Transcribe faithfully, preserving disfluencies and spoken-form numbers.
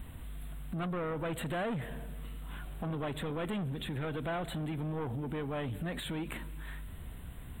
A number are away today, on the way to a wedding, which we've heard about, and even more will be away next week.